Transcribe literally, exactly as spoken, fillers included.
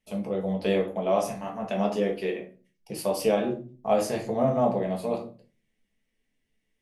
porque como te digo, como la base es más matemática que, que social, a veces es como, no, no, porque nosotros